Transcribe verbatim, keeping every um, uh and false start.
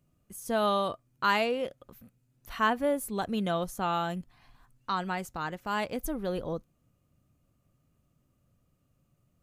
So I have this Let Me Know song on my Spotify. It's a really old